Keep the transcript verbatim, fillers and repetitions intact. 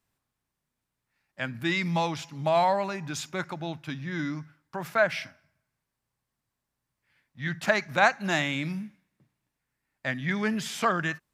and the most morally despicable to you profession. You take that name and you insert it